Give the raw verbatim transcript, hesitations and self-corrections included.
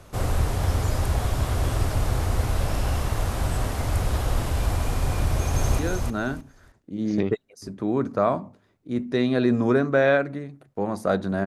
Né? E Sim. tem esse tour e tal. E tem ali Nuremberg, que pô, uma cidade, né,